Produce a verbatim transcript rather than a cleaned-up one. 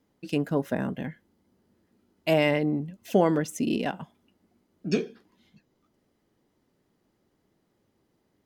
co-founder and former C E O. The-